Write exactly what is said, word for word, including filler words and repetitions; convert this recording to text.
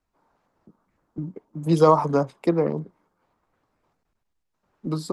فيزا واحدة كده يعني. بالظبط.